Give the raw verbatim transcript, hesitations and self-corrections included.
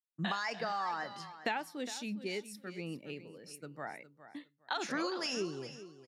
My God. That's what she gets for being ableist, the bride. Oh, truly.